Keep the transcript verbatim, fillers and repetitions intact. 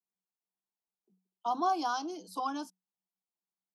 Ama yani sonrası